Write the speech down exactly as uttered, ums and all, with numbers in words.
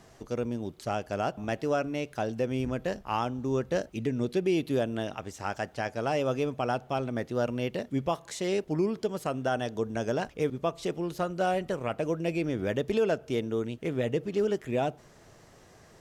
කරමින් උත්සාහ කළත් මැතිවරණයේ කල් දැමීමට ආණ්ඩුවට ඉඩ නොතිබිය යුතු යන්න අපි සාකච්ඡා කළා. ඒ වගේම පළාත් පාලන මැතිවරණයට විපක්ෂයේ පුළුල්තම සන්දානයක් ගොඩනගලා ඒ විපක්ෂයේ පුළුල් සන්දානයට රට ගොඩනැගීමේ වැඩපිළිවෙලක් තියෙන්න ඕනි. ඒ වැඩපිළිවෙල ක්‍රියාත්මක